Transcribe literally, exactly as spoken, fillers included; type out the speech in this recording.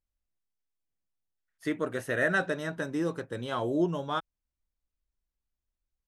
Sí, porque Serena tenía entendido que tenía uno más.